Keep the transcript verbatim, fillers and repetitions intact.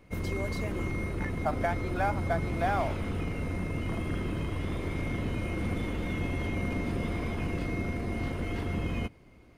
ทำการยิงแล้วทำการยิงแล้ว